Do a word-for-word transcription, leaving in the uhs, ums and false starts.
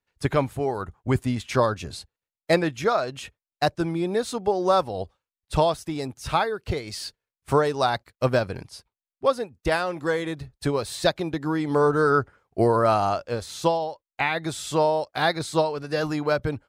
to come forward with these charges. And the judge at the municipal level tossed the entire case for a lack of evidence. Wasn't downgraded to a second-degree murder or uh, assault, ag assault, ag assault with a deadly weapon,